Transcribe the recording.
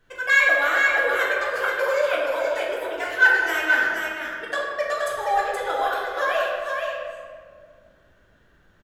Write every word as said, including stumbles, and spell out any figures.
ก็ได้เหรอวะแต่ว่าไม่ต้องทำตัวให้เห็นว่าตัวเองมีศักยภาพยังไงอ่ะไม่ต้องไม่ต้องโชว์ที่จะบอกว่าเฮ้ยเฮ้ย